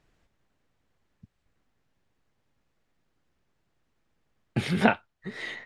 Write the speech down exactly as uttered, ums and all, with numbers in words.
まあ、